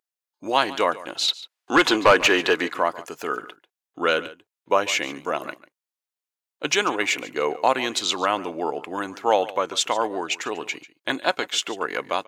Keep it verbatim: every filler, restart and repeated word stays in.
Why Darkness? Written by J. Davy Crockett the third. Read by Shane Browning. A generation ago, audiences around the world were enthralled by the Star Wars trilogy, an epic story about